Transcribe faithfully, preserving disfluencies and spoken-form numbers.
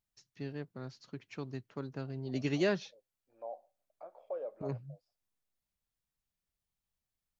Inspiré par la structure des toiles d'araignée. Les grillages? Non. Incroyable la Mhm. réponse.